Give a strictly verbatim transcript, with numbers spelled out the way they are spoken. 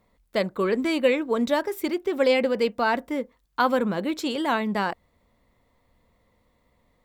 தன் குழந்தைகள் ஒன்றாக சிரித்து விளையாடுவதைப் பார்த்து அவர் மகிழ்ச்சியில் ஆழ்ந்தார்.